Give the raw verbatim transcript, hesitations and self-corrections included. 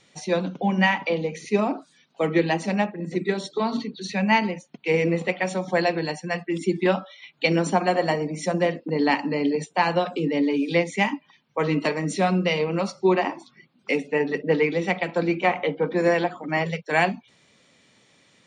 una elección por violación a principios constitucionales, que en este caso fue la violación al principio que nos habla de la división de, de la, del Estado y de la Iglesia por la intervención de unos curas este, de la Iglesia Católica el propio día de la jornada electoral.